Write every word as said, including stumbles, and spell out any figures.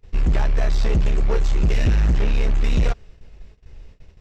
Got that shit, nigga, what you need? Me and D